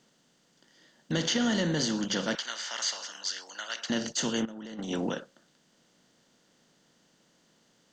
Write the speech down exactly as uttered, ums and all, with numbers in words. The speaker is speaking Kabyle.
Mačči alamma zewǧeɣ akken ad farṣeɣ temẓi-w neɣ akken ad ttuɣ imawlan-iw.